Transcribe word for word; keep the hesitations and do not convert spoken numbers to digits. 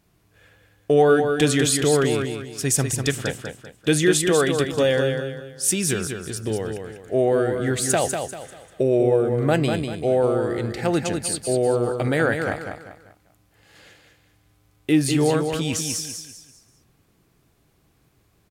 Or does your story say something different? Does your story declare Caesar is Lord, or yourself, or money, or intelligence, or America? Is your peace